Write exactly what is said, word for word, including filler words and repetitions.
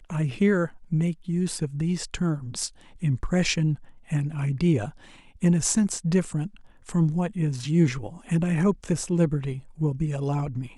I here make use of these terms, impression and idea, in a sense different from what is usual, and I hope this liberty will be allowed me.